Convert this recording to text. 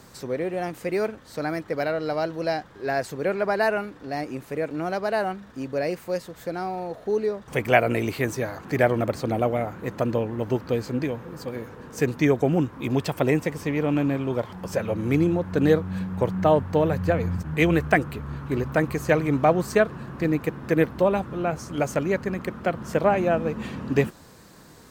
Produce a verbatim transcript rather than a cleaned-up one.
superior y una inferior, solamente pararon la válvula, la superior la pararon, la inferior no la pararon y por ahí fue succionado Julio. Fue clara negligencia tirar a una persona al agua estando los ductos descendidos, eso es sentido común y muchas falencias que se vieron en el lugar. O sea, lo mínimo tener cortado todas las llaves. Es un estanque y el estanque, si alguien va a bucear, tiene que tener todas las, las, las salidas tienen que estar cerradas ya de, de